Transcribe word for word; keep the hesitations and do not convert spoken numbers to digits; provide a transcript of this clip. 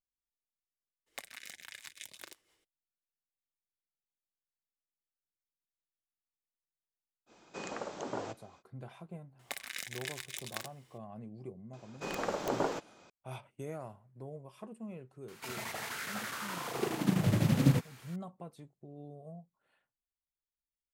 맞아. 근데 하긴 너가 그렇게 말하니까 아니 우리 엄마가 맨날 아 얘야 너 하루 종일 그 뭐 핸드폰 보고 어, 눈 나빠지고 어?